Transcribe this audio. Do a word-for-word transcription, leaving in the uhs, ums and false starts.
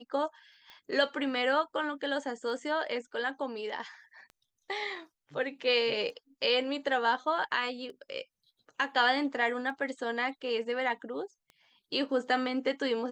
México, lo primero con lo que los asocio es con la comida, porque en mi trabajo hay, eh, acaba de entrar una persona que es de Veracruz y justamente tuvimos